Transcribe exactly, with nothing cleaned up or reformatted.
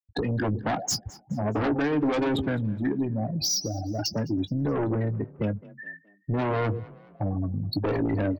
doing good fast. Uh, the whole day, the weather has been really nice. Uh, last night there was no wind. It came more. Um, today we have